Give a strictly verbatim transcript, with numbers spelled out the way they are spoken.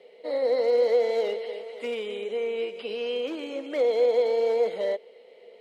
तीरगी में है।